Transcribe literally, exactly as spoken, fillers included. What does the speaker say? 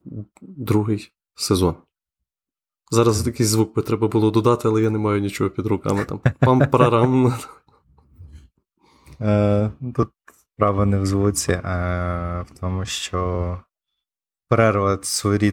другий сезон. Зараз такий звук би треба було додати, але я не маю нічого під руками. Там пам-парам. Тут справа не в звуці, а в тому, що перерва своєрідна